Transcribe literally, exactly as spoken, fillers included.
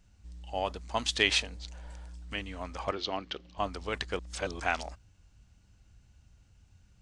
or the pump stations menu on the horizontal on the vertical fill panel.